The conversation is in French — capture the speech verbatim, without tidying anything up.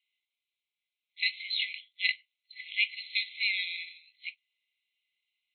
C'est sûr. C'est